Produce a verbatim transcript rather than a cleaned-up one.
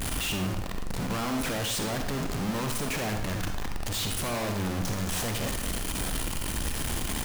The brown thrush selected the most attractive as she followed him into the thicket.